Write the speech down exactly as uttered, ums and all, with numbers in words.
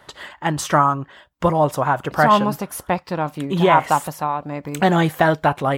and strong, but also have depression. It's almost expected of you to yes. have that facade, maybe. And I felt that, like,